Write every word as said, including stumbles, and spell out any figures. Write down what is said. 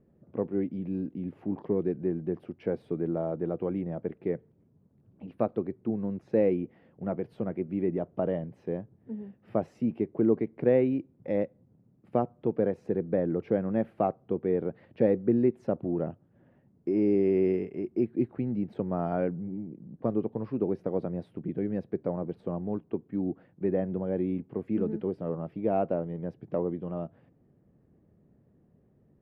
proprio il, il fulcro de, del, del successo della, della tua linea, perché il fatto che tu non sei una persona che vive di apparenze mm-hmm. fa sì che quello che crei è fatto per essere bello, cioè non è fatto per, cioè è bellezza pura. E, e, e quindi insomma quando ti ho conosciuto questa cosa mi ha stupito. Io mi aspettavo una persona molto più, vedendo magari il profilo mm-hmm. ho detto questa è una figata, mi, mi aspettavo, capito, una